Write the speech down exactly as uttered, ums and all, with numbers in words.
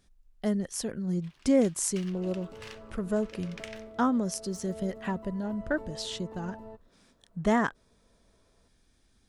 and it certainly did seem a little provoking, almost as if it happened on purpose, she thought. That